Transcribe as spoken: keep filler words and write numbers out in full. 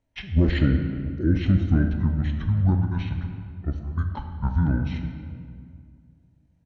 Russell also felt it was too reminiscent of Nick DeVille's.